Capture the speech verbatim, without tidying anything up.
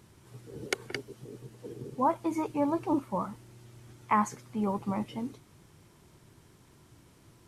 “What is it you're looking for?” asked the old merchant.